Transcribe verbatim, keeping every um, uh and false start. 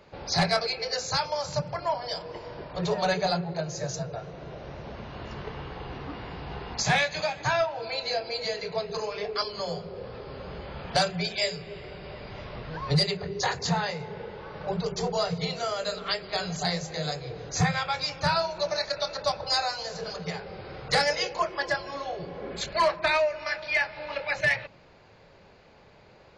Saya akan bagi kerja sama sepenuhnya untuk mereka lakukan siasatan. Saya juga tahu media-media dikontrol oleh U M N O dan B N menjadi pencacai untuk cuba hina dan aibkan saya sekali lagi. Saya nak bagi tahu kepada ketua-ketua pengarang yang sedemikian, jangan ikut macam dulu. sepuluh tahun maki aku lepas saya